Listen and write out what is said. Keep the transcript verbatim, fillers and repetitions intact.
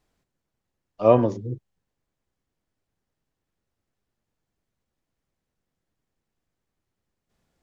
اه مظبوط.